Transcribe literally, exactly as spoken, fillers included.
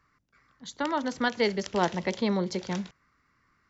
что можно смотреть бесплатно, какие мультики